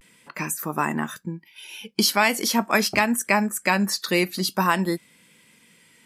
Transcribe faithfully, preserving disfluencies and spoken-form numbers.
Podcast vor Weihnachten. Ich weiß, ich habe euch ganz, ganz, ganz sträflich behandelt.